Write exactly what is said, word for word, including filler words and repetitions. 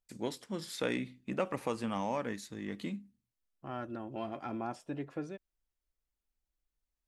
Gostoso isso aí. E dá pra fazer na hora isso aí aqui? Ah, não, a, a massa teria que fazer.